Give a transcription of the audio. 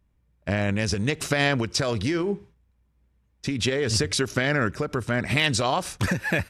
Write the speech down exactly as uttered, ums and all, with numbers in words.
And as a Knick fan would tell you, T J, a Sixer fan or a Clipper fan, hands off.